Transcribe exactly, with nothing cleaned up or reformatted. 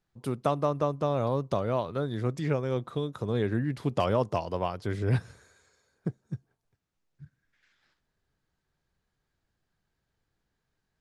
就当当当当，然后倒药。那你说地上那个坑可能也是玉兔倒药倒的吧？就是